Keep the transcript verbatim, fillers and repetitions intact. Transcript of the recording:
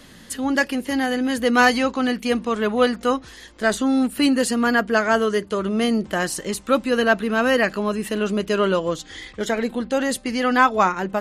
Segunda quincena del mes de mayo, con el tiempo revuelto, tras un fin de semana plagado de tormentas. Es propio de la primavera, como dicen los meteorólogos. Los agricultores pidieron agua al